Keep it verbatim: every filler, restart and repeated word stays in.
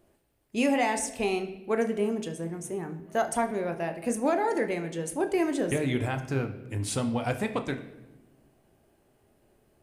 You had asked Kane, what are the damages? I don't see them. Talk to me about that. Because what are their damages? What damages? Yeah, you'd have to, in some way, I think what they're,